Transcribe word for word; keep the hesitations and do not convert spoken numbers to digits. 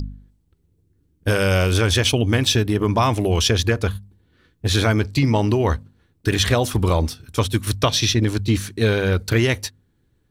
Uh, er zijn zeshonderd mensen die hebben een baan verloren, zesendertig. En ze zijn met tien man door. Er is geld verbrand. Het was natuurlijk een fantastisch innovatief uh, traject.